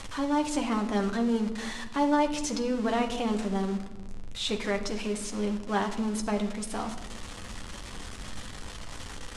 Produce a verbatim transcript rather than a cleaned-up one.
I like to have them. I mean, I like to do what I can for them, she corrected hastily, laughing in spite of herself.